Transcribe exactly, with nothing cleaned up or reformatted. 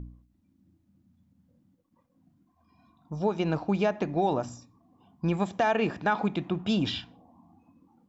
вове нахуя ты голос не во-вторых нахуй ты тупишь